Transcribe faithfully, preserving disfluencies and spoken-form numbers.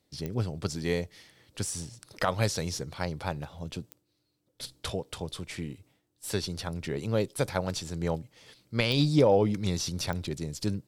为什么不直接就是赶快审一审、判一判，然后就拖拖出去？射行枪决，因为在台湾其实没有没有免刑枪决这件事，就是